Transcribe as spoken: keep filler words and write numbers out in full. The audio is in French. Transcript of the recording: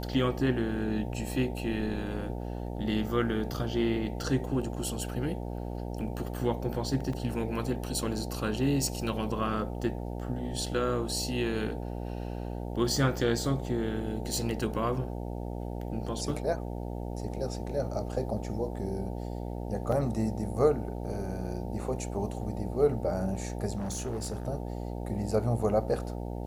clientèle euh, du fait que euh, les vols trajets très courts du coup sont supprimés. Donc pour pouvoir compenser, peut-être qu'ils vont augmenter le prix sur les autres trajets, ce qui nous rendra peut-être plus là aussi, euh, aussi intéressant que, que ça n'était auparavant. Je ne pense pas. C'est clair, c'est clair, c'est clair. Après, quand tu vois que il y a quand même des, des vols, euh, des fois tu peux retrouver des vols, ben, je suis quasiment sûr et certain que les avions volent à perte.